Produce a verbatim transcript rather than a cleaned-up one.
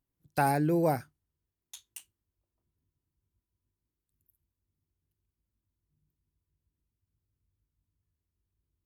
tà lùa,